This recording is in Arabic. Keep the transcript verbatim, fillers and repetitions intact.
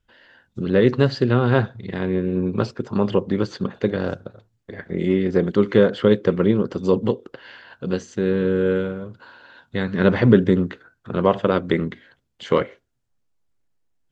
لقيت نفسي اللي هو ها يعني مسكة المضرب دي بس محتاجة يعني ايه زي ما تقول كده شوية تمارين وتتظبط. بس آه، يعني انا بحب البنج. انا بعرف العب بنج شوية.